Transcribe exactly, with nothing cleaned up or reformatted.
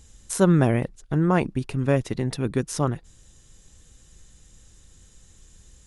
some merit and might be converted into a good sonnet.